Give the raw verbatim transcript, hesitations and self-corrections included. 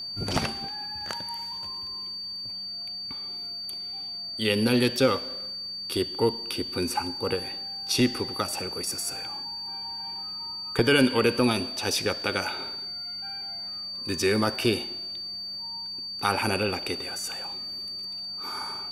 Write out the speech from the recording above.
옛날 옛적 깊고 깊은 산골에 지 부부가 살고 있었어요. 그들은 오랫동안 자식이 없다가 늦지막히 딸 하나를 낳게 되었어요.